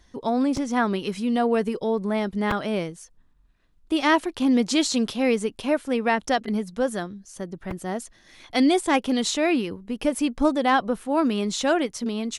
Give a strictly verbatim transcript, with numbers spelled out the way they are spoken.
only to tell me if you know where the old lamp now is." "The African magician carries it carefully wrapped up in his bosom," said the princess, "and this I can assure you, because he pulled it out before me and showed it to me in